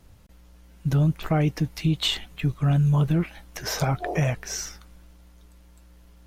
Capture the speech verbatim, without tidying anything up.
Don't try to teach your grandmother to suck eggs.